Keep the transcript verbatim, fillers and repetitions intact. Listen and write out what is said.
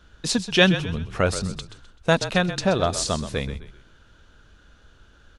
Is a gentleman present that can tell us something?